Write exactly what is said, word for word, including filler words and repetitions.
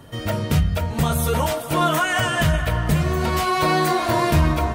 मसरूफ